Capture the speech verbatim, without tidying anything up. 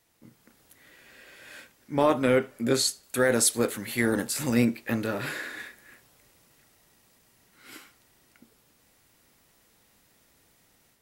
Mod note, this thread has split from here and it's a link, and uh,